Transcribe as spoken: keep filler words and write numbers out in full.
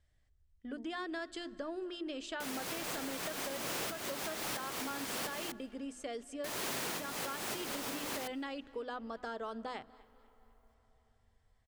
लुधियाना च द'ऊं म्हीनें शा मते समें तक्कर घट्टोघट्ट तापमान सताई डिग्री सेल्सियस जां कासी डिग्री फारेनहाइट कोला मता रौंह्‌दा ऐ।